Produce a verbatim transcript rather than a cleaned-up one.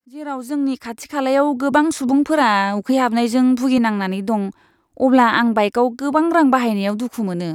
जेराव जोंनि खाथि खालायाव गोबां सुबुंफोरा उखैहाबनायजों भुगिनांनानै दं, अब्ला आं बाइकआव गोबां रां बाहायनायाव दुखु मोनो।